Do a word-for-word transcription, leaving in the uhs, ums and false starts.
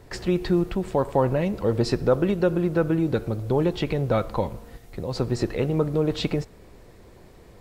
six three two, two four four nine or visit w w w dot magnolia chicken dot com. You can also visit any Magnolia Chicken